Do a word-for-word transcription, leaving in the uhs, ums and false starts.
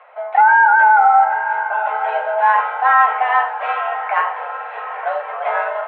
Como cedo as vacas sem escasso, procurando